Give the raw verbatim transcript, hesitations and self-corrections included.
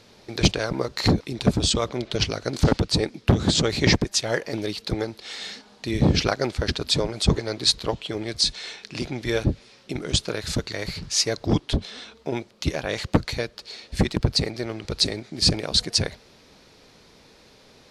in der Steiermark in der Versorgung der Schlaganfallpatienten durch solche Spezialeinrichtungen, die Schlaganfallstationen, sogenannte Stroke Units, liegen wir im Österreich-Vergleich sehr gut und die Erreichbarkeit für die Patientinnen und Patienten ist eine ausgezeichnete.